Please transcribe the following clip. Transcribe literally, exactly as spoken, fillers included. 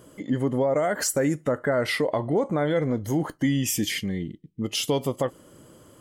И во дворах стоит такая шо... А год, наверное, двухтысячный. Вот что-то так...